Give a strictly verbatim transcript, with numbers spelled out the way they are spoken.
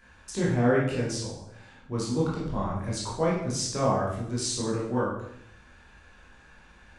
Mister Harry Kitzel was looked upon as quite a star for this sort of work.